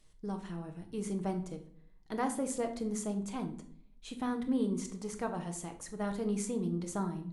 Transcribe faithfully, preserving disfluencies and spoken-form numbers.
Love, however, is inventive, and as they slept in the same tent, she found means to discover her sex without any seeming design.